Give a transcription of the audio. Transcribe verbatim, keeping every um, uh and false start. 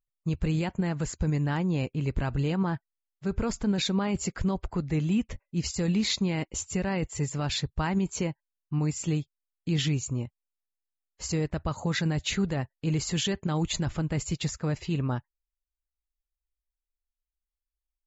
неприятное воспоминание или проблема, вы просто нажимаете кнопку «Delete», и все лишнее стирается из вашей памяти, мыслей и жизни. Все это похоже на чудо или сюжет научно-фантастического фильма.